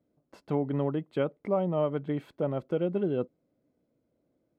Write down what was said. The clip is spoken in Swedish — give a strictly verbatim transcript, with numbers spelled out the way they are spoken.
tog Nordic Jet Line över driften efter rederiet